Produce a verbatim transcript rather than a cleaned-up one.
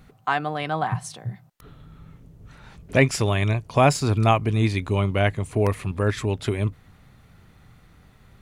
I'm Elena Laster. Thanks, Elena. Classes have not been easy going back and forth from virtual to in